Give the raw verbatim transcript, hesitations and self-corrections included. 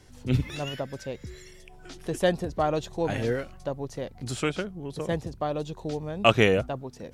Another double tick. The sentence biological woman. I hear it. Double tick. Sorry, sorry. What's the up? Sentence biological woman. Okay. Yeah. Double tick.